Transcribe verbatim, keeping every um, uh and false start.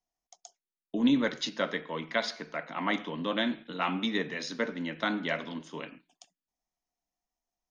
Unibertsitateko ikasketak amaitu ondoren, lanbide desberdinetan jardun zuen.